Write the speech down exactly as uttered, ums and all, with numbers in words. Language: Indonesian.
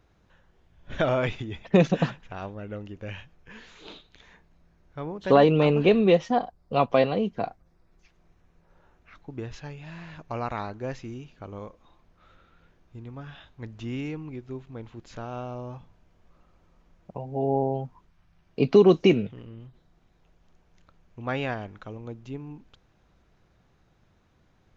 Oh iya, sama dong kita. Kamu tadi Selain main apa? game biasa ngapain lagi, Kak? Aku biasa ya olahraga sih. Kalau ini mah nge-gym gitu, main futsal. Oh, itu rutin. Hmm, lumayan. Kalau nge-gym